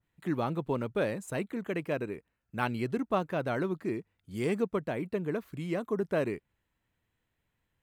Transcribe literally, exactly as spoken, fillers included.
Cycle வாங்கப் போனப்ப cycle கடைக்காரரு நான் எதிர்பாக்காத அளவுக்கு ஏகப்பட்ட ஐட்டங்கள ஃப்ரீயா கொடுத்தாரு.